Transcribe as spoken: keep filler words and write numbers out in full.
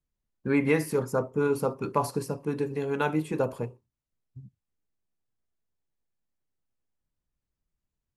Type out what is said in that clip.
Oui, bien sûr, ça peut, ça peut, parce que ça peut devenir une habitude après.